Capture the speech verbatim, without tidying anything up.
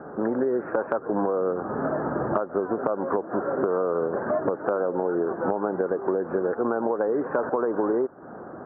Milie, și așa cum ați văzut, am propus păstrarea unui moment de reculegere în memoria ei și a colegului ei.